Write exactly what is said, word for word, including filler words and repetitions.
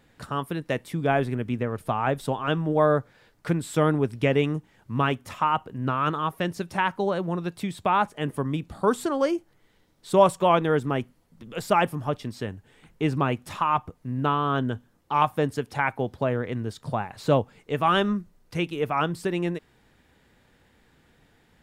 confident that two guys are going to be there at five. So I'm more concerned with getting my top non-offensive tackle at one of the two spots. And for me personally, Sauce Gardner is my, aside from Hutchinson, is my top non-offensive tackle player in this class. So if I'm taking, if I'm sitting in,